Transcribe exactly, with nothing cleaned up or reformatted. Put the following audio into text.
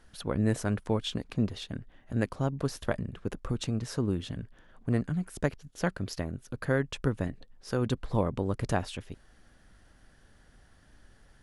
were in this unfortunate condition, and the club was threatened with approaching dissolution when an unexpected circumstance occurred to prevent so deplorable a catastrophe.